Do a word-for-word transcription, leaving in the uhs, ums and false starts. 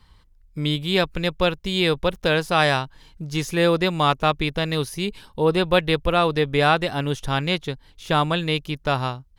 मिगी अपने भरतिये उप्पर तरस आया जिसलै ओह्दे माता-पिता ने उस्सी ओह्दे बड्डे भ्राऊ दे ब्याह् दे अनुश्ठानें च शामल नेईं कीता हा।